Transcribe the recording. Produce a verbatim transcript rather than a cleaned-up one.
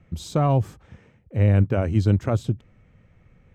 himself, and uh, he's entrusted